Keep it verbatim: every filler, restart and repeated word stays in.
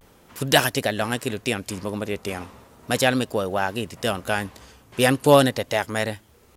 Fuda tika longa kilo tiang ti bagomba tiang. Macam me koi wagi ti tiang kan. Pian koi ne tetek mere.